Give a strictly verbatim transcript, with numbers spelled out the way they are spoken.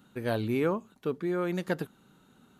εργαλείο το οποίο είναι κατεξοχήν